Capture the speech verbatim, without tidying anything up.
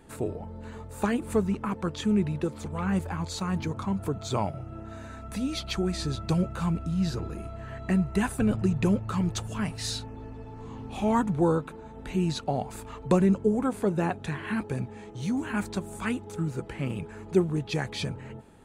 Four, fight for the opportunity to thrive outside your comfort zone. These choices don't come easily and definitely don't come twice. Hard work pays off, but in order for that to happen, you have to fight through the pain, the rejection,